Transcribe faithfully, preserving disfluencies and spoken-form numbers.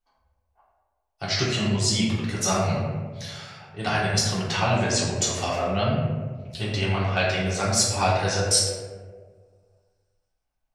Ein Stückchen Musik mit Gesang in eine Instrumentalversion zu verwandeln, indem man halt den Gesangspart ersetzt.